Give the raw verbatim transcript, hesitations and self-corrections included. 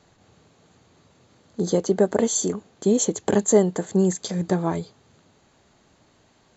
я тебя просил десять процентов низких давай